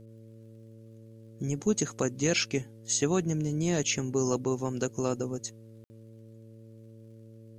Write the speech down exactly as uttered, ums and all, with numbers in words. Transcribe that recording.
Не будь их поддержки, сегодня мне не о чем было бы вам докладывать.